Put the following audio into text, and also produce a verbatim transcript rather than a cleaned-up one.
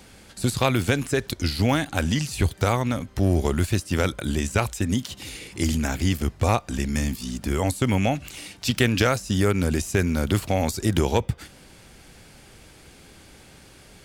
Ce sera le vingt-sept juin à L'Isle-sur-Tarn pour le festival Les Arts Scéniques et il n'arrive pas les mains vides. En ce moment, Chikenja sillonne les scènes de France et d'Europe